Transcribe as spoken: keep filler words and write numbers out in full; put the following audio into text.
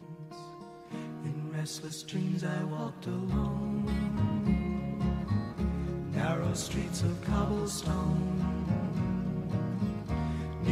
In restless dreams I walked alone, narrow streets of cobblestone.